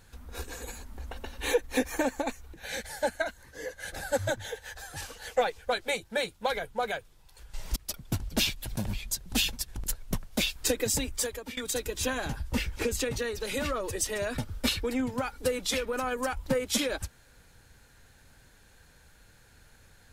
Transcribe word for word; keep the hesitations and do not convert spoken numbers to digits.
Right, right, me, me, my go, my go. Take a seat, take a pew, take a chair. Cause J J the hero is here. When you rap, they jeer. When I rap, they cheer.